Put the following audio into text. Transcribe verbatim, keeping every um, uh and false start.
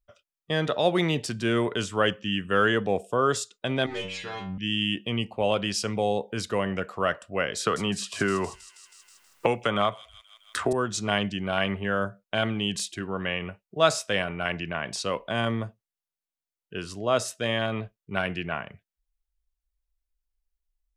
And all we need to do is write the variable first and then make sure the inequality symbol is going the correct way. So it needs to open up towards ninety-nine here. M needs to remain less than ninety-nine. So M is less than ninety-nine.